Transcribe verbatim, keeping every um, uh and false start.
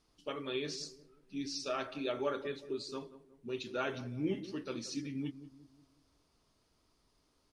Os paranaenses que, que agora têm à disposição uma entidade muito fortalecida e muito